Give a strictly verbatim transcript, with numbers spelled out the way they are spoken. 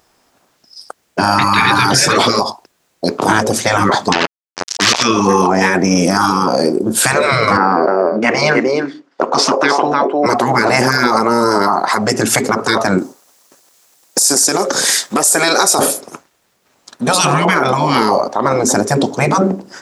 آه الصراحة أنا تفليل عن بحضر آه يعني آه الفيلم آه جميل جميل القصة بتاعته متعوب عليها. أنا حبيت الفكرة بتاعت السلسلة، بس للأسف الجزء الرابع اللي هو اتعمل من سنتين تقريبا